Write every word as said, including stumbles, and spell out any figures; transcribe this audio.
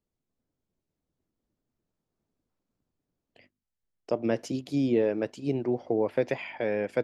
طب ما تيجي ما تيجي نروح، هو فاتح فاتح